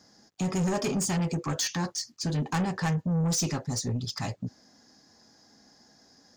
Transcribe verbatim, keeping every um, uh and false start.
Er gehörte in seiner Geburtsstadt zu den anerkannten Musikerpersönlichkeiten.